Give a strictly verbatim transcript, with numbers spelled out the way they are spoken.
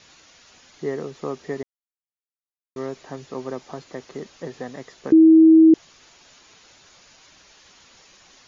He has also appeared in several times over the past decade as an expert.